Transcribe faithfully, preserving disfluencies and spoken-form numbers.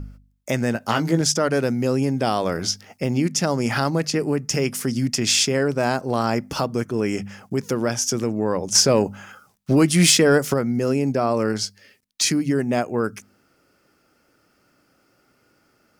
and then I'm going to start at a million dollars, and you tell me how much it would take for you to share that lie publicly with the rest of the world. So would you share it for a million dollars to your network?